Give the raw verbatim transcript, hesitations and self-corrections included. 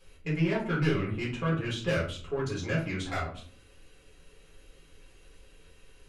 In the afternoon he turned his steps towards his nephew's house.